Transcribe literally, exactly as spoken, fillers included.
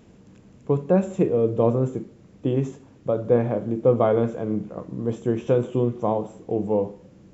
protests hit a dozen cities but there have little violence and restrictions soon fawns over